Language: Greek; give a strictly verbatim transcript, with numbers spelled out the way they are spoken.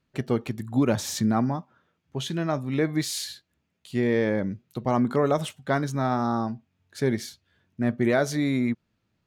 και, το, και την κούραση συνάμα, πώς είναι να δουλεύεις και το παραμικρό λάθος που κάνεις να, ξέρεις, να επηρεάζει